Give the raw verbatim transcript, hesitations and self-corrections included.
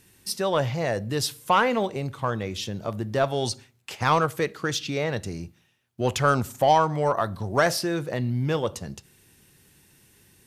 Still ahead, this final incarnation of the devil's counterfeit Christianity will turn far more aggressive and militant